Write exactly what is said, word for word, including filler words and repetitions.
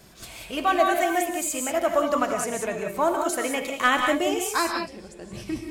Λοιπόν, εδώ θα είμαστε και σήμερα, το απόλυτο μαγκαζίνο του ραδιοφώνου, Κωνσταντίνα και Άρτεμπις.